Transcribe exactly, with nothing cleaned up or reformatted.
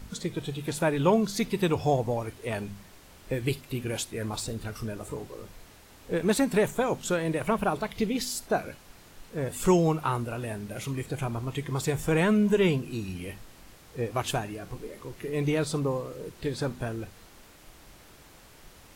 Jag tycker att Sverige långsiktigt ändå har varit en eh, viktig röst i en massa internationella frågor. Eh, men sen träffar jag också en del, framförallt aktivister eh, från andra länder som lyfter fram att man tycker man ser en förändring i eh, vart Sverige är på väg. Och en del som då till exempel